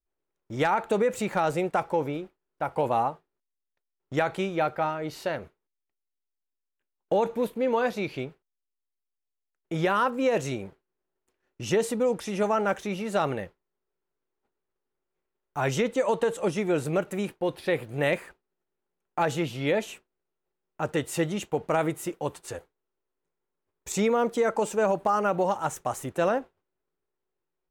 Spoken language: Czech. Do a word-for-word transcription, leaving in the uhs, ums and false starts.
Já k tobě přicházím takový, taková, jaký, jaká jsem. Odpusť mi moje hříchy. Já věřím, že jsi byl ukřižován na kříži za mne. A že tě Otec oživil z mrtvých po třech dnech a že žiješ a teď sedíš po pravici Otce. Přijímám tě jako svého Pána Boha a Spasitele